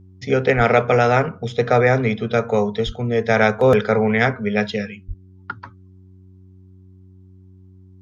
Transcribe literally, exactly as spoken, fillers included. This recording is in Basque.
Zioten arrapaladan ustekabean deitutako hauteskundeetarako elkarguneak bilatzeari.